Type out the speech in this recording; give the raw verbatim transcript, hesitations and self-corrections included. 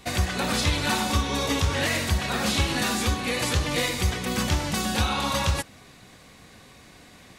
La macchina pure, la macchina zucche zucche.